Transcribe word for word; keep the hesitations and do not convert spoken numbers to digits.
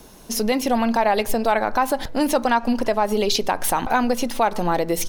Studenții români care aleg să întoarcă acasă, însă până acum câteva zile și taxam. Am găsit foarte mare deschidere